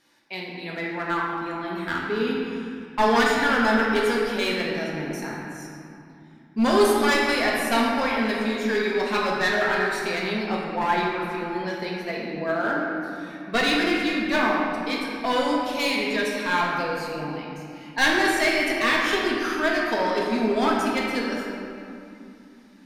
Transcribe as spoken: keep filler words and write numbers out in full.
and, you know, maybe we're not feeling happy, I want you to remember it's okay that it doesn't make sense. Most likely at some point in the future you will have a better understanding of why you were feeling the things that you were. But even if you don't, it's okay to just have those feelings. And I'm going to say it's actually critical if you want to get to the